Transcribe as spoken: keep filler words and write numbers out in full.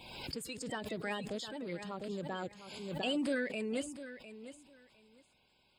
To speak to Doctor Brad Bushman, we were talking about anger and mis-